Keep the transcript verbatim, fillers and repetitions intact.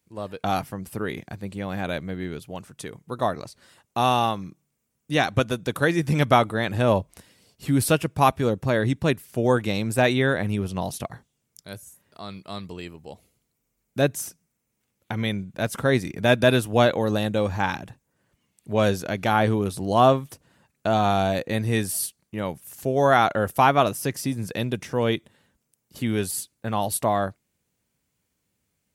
Love it. Uh, from three. I think he only had a, maybe it was one for two. Regardless. Um, yeah, but the, the crazy thing about Grant Hill, he was such a popular player. He played four games that year, and he was an all-star. That's un- unbelievable. That's, I mean, that's crazy. That That is what Orlando had, was a guy who was loved uh, in his, you know, four out or five out of the six seasons in Detroit. He was an all-star.